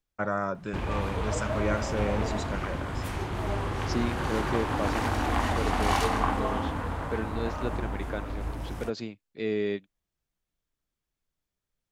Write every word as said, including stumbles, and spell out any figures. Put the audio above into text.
para de, eh, desarrollarse en sus carreras. Sí, creo que pasa por todos los mundos, pero no es latinoamericano, ¿cierto? Sí, pero sí, eh,